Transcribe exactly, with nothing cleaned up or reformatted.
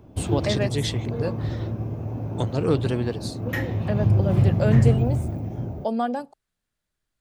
Su ateş edilecek Evet. şekilde onları öldürebiliriz. Evet, olabilir. Önceliğimiz onlardan